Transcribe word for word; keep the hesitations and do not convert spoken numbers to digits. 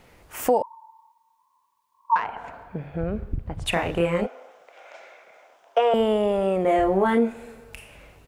four, five. Mm-hmm. Let's try again. And a one,